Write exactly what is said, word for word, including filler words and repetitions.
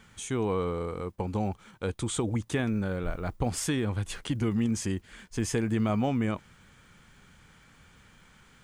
sur euh, pendant euh, tout ce week-end, euh, la, la pensée, on va dire, qui domine, c'est, c'est celle des mamans, mais